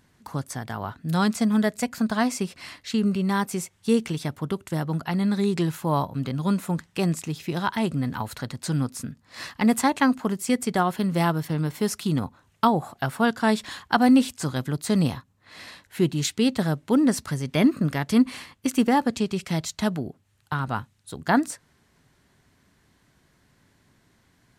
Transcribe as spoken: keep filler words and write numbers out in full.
kurzer Dauer. neunzehnhundertsechsunddreißig schieben die Nazis jeglicher Produktwerbung einen Riegel vor, um den Rundfunk gänzlich für ihre eigenen Auftritte zu nutzen. Eine Zeit lang produziert sie daraufhin Werbefilme fürs Kino. Auch erfolgreich, aber nicht so revolutionär. Für die spätere Bundespräsidentengattin ist die Werbetätigkeit tabu. Aber so ganz